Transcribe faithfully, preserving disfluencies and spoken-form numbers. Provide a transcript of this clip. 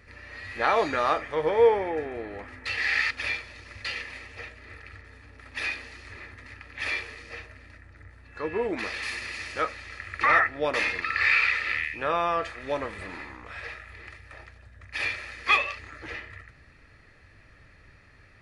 Now I'm not. Ho ho! Go boom! No, not one of them. Not one of them.